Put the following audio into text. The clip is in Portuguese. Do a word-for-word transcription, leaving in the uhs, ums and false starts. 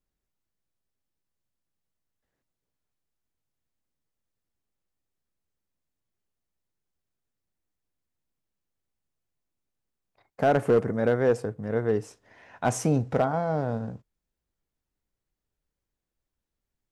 Cara, foi a primeira vez, foi a primeira vez. Assim, pra.